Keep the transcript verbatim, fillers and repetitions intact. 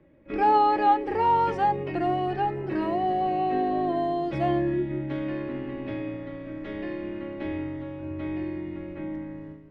Brot und Rosen, Brot und Rosen.